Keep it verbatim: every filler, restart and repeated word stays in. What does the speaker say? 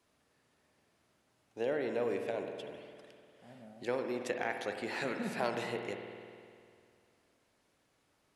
They already know we found it, Jimmy. I know. You don't need to act like you haven't found it yet.